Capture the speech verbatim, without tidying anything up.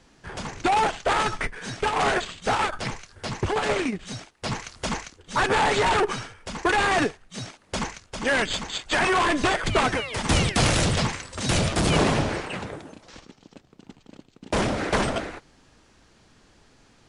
Door stuck! Door stuck! Please! I beg you! We're dead! You're a genuine dick sucker!